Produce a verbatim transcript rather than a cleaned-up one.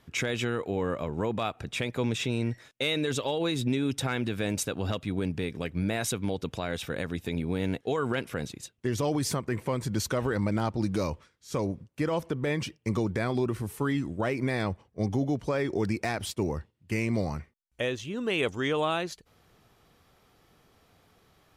treasure or a robot Pachinko machine. And there's always new timed events that will help you win big, like massive multipliers for everything you win or rent frenzies. There's always something fun to discover in Monopoly Go. So get off the bench and go download it for free right now on Google Play or the App Store. Game on. As you may have realized,